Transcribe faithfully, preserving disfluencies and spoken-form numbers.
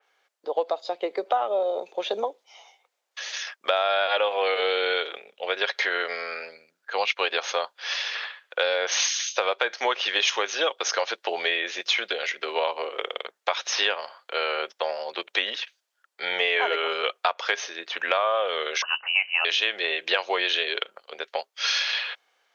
de repartir quelque part euh, prochainement? Bah alors, euh, on va dire que comment je pourrais dire ça? Euh, ça va pas être moi qui vais choisir parce qu'en fait pour mes études je vais devoir euh, partir euh, dans d'autres pays, mais ah, euh, après ces études là euh, je vais voyager, mais bien voyager euh, honnêtement.